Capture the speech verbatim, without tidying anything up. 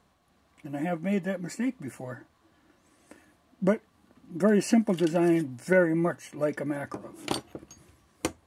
And I have made that mistake before. But very simple design, very much like a Makarov.